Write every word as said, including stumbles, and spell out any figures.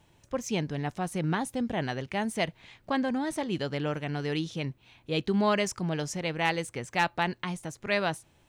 por ciento en la fase más temprana del cáncer, cuando no ha salido del órgano de origen, y hay tumores como los cerebrales que escapan a estas pruebas.